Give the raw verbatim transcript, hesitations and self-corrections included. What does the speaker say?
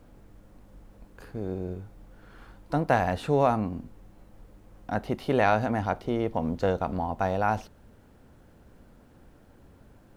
คือตั้งแต่ช่วงอาทิตย์ที่แล้วใช่ไหมครับที่ผมเจอกับหมอไปล่าสุด